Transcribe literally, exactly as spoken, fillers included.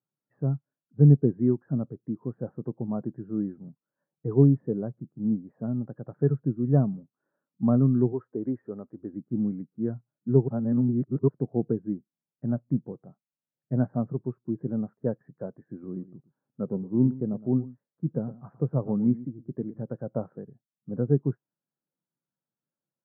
Ίσα δεν επεδίωξα να πετύχω σε αυτό το κομμάτι της ζωής μου. Εγώ ήθελα και κυνήγησα να τα καταφέρω στη δουλειά μου. Μάλλον λόγω στερήσεων από την παιδική μου ηλικία, λόγω ανένου φτωχό παιδί. Ένα τίποτα. Ένας άνθρωπος που ήθελε να φτιάξει κάτι στη ζωή του. Να τον δουν και να πούν: κοίτα, αυτός αγωνίστηκε και τελικά τα κατάφερε. Μετά τα είκοσι